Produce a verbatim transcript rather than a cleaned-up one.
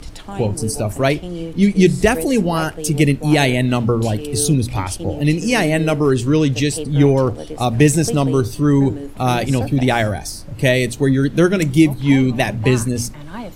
quotes and stuff, right? You you definitely want to get an E I N number like as soon as possible. And an E I N number is really just your uh, business number through uh, you know through the I R S. Okay, it's where you're they're going to give you that business